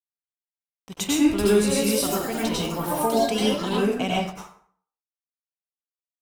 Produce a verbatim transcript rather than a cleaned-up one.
The two blues used for printing were four D blue and